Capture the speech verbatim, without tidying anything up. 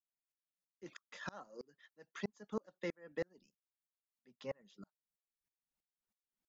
It's called the principle of favorability, beginner's luck.